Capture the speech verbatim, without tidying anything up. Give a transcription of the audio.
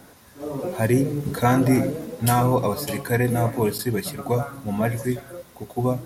Hari kandi n'aho abasirikare n'abapolisi bashyirwa mu majwi ku kuba